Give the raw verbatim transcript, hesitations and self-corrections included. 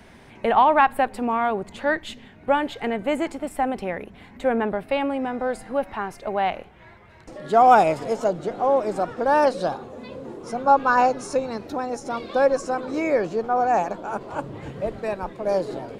It all wraps up tomorrow with church, brunch, and a visit to the cemetery to remember family members who have passed away. Joy, it's a, oh, it's a pleasure. Some of them I hadn't seen in twenty some, thirty some years, you know that. It's been a pleasure.